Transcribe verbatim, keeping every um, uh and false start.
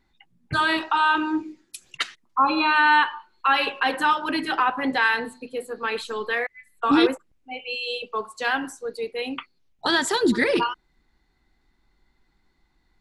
So um, I, uh, I, I don't want to do up and downs because of my shoulder. So mm-hmm. I was maybe box jumps. What do you think? Oh, that sounds great.